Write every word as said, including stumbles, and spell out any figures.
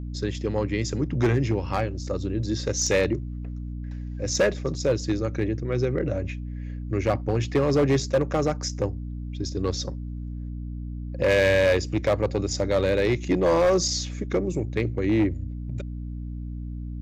A gente tem uma audiência muito grande em Ohio, nos Estados Unidos, isso é sério. É sério, falando sério, vocês não acreditam, mas é verdade. No Japão a gente tem umas audiências até no Cazaquistão, pra vocês terem noção. É, explicar pra toda essa galera aí que nós ficamos um tempo aí